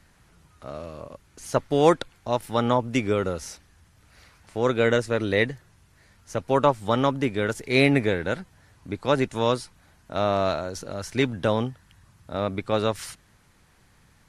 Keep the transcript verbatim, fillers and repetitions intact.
uh, support of one of the girders. Four girders were laid. Support of one of the girders, end girder, because it was uh, uh, slipped down uh, because of